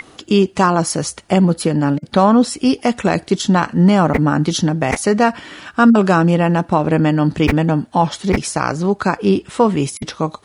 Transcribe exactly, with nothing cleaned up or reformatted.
i talasast emocionalni tonus i eklektična neoromantična beseda, amalgamirana povremenom primjenom oštrijih sazvuka i fovističkog